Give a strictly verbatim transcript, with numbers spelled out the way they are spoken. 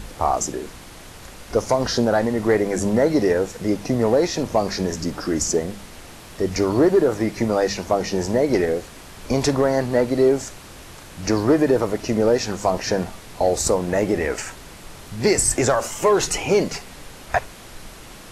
positive. The function that I'm integrating is negative, the accumulation function is decreasing, the derivative of the accumulation function is negative, integrand negative, derivative of accumulation function also negative. This is our first hint